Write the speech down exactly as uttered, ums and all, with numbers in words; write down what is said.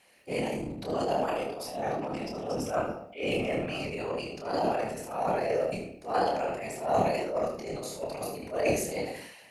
era en toda la pared, o sea, era como que nosotros estábamos en el medio y toda la pared estaba alrededor, y toda la parte que estaba alrededor de nosotros, y por ahí se